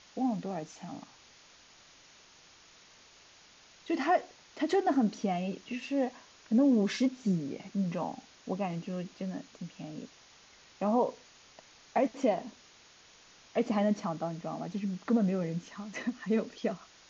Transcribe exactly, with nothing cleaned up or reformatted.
忘了多少钱了。就它它真的很便宜，就是可能五十几那种，我感觉就真的挺便宜。然后而且而且还能抢到，你知道吗？就是根本没有人抢，就还有票。